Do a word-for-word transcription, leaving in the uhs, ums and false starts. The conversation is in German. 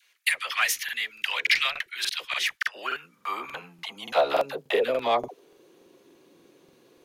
Er bereiste neben Deutschland, Österreich, Polen, Böhmen, die Niederlande, Dänemark